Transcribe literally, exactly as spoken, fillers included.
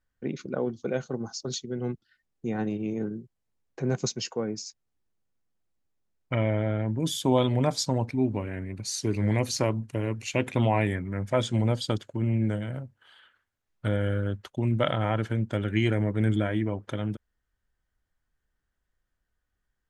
فريق في الأول وفي الآخر وما حصلش بينهم يعني تنافس مش كويس. آه بص، هو المنافسة مطلوبة يعني، بس المنافسة ب- بشكل معين. ما ينفعش المنافسة تكون آه تكون بقى عارف انت الغيرة ما بين اللعيبة والكلام ده.